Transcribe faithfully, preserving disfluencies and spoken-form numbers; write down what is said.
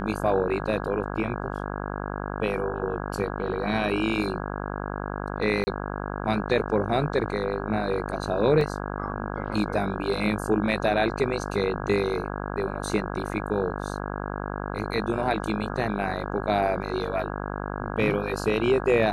mi favorita de todos los tiempos, pero se pelean ahí eh, Hunter por Hunter, que es una de cazadores, Ah, y Hunter. también Full Metal Alchemist, que es de, de unos científicos, es, es de unos alquimistas en la época medieval. Ujú. Pero de series de